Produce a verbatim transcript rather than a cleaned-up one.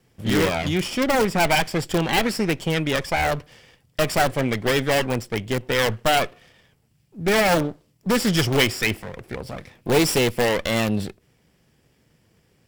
Yeah. You should always have access to them. Obviously, they can be exiled, exiled from the graveyard once they get there, but they are. This is just way safer, it feels like. Way safer, and